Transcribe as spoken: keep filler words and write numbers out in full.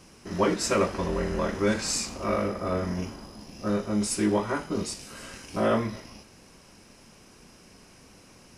weight set up on the wing like this uh, um, uh, and see what happens. Um,